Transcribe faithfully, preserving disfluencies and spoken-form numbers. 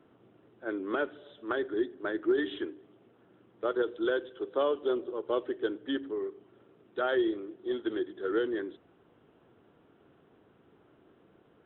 and mass migra- migration that has led to thousands of African people dying in the Mediterranean.